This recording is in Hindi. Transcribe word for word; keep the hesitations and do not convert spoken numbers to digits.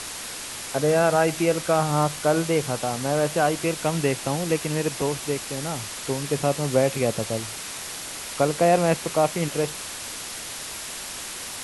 अरे यार आईपीएल का हाँ कल देखा था मैं। वैसे आईपीएल कम देखता हूँ लेकिन मेरे दोस्त देखते हैं ना, तो उनके साथ में बैठ गया था कल। कल का यार मैच तो काफी इंटरेस्ट।